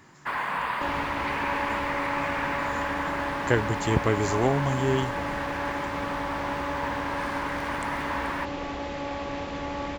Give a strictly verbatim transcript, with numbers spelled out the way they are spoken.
как бы тебе повезло в моей